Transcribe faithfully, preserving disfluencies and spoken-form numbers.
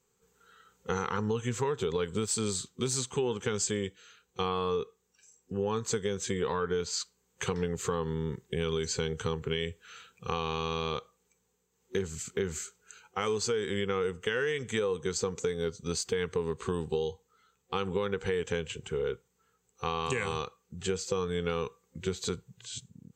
uh, I'm looking forward to it. Like this is this is cool to kind of see. Uh, once again, see artists coming from, you know, Lisa and company. Uh, if if I will say, you know, if Gary and Gil give something that's the stamp of approval, I'm going to pay attention to it. Uh, yeah. Just on, you know, just to just